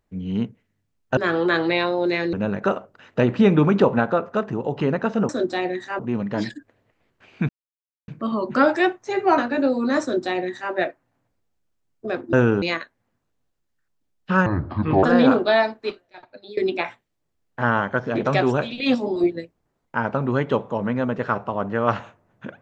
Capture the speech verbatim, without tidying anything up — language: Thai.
อย่างนี้หนังหนังแนวแนวนี้นั่นแหละก็แต่พี่ยังดูไม่จบนะก็ก็ถือว่าโอเคนะก็สนุกสนใจนะครับดีเหมือนกันโอ้โหก็ก็ที่บอกนะก็ดูน่าสนใจนะคะแบบแบบเออเนี่ยใช่คือตอนนี้หนูกำลังติดกับอันนี้อยู่นี่กะอ่าก็คืออาจติดกับจะต้องดูให้ซีรีส์ของหนูอยู่เลยอ่าต้องดูให้จบก่อนไม่งั้นมันจะขาดตอนใช่ป่ะ